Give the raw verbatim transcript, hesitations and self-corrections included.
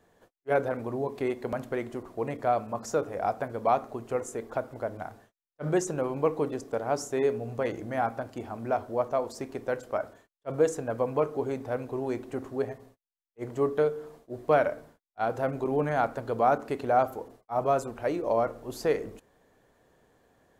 यह धर्मगुरुओं के एक मंच पर एकजुट होने का मकसद है आतंकवाद को जड़ से खत्म करना। छब्बीस नवंबर को जिस तरह से मुंबई में आतंकी हमला हुआ था, उसी की तर्ज पर छब्बीस नवंबर को ही धर्मगुरु एकजुट हुए हैं। एकजुट ऊपर धर्मगुरुओं ने आतंकवाद के खिलाफ आवाज़ उठाई और उसे